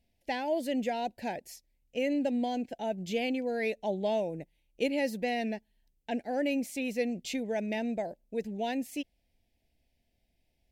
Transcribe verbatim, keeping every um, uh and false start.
thousand job cuts in the month of January alone. It has been an earnings season to remember, with one C